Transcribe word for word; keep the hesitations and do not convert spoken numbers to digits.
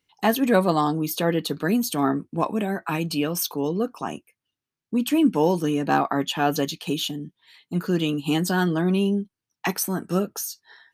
As we drove along, we started to brainstorm what would our ideal school look like. We dreamed boldly about our child's education, including hands on learning, excellent books,